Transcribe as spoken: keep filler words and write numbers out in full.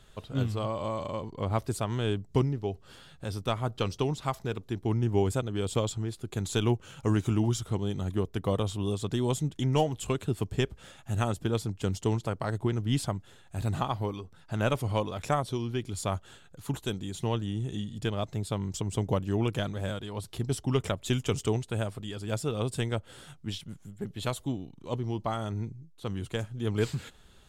mm. altså, og, og, og haft det samme bundniveau. Altså, der har John Stones haft netop det bundniveau, især når vi så også har mistet Cancelo, og Rico Lewis er kommet ind og har gjort det godt og så videre. Så det er jo også en enorm tryghed for Pep. Han har en spiller som John Stones, der bare kan gå ind og vise ham, at han har holdet. Han er der for holdet, er klar til at udvikle sig fuldstændig snorlige i, i den retning, som, som, som Guardiola gerne vil have. Og det er også et kæmpe skulderklap til John Stones, det her, fordi altså, jeg sidder også og tænker, hvis, hvis jeg skulle op imod Bayern, som vi jo skal lige om lidt,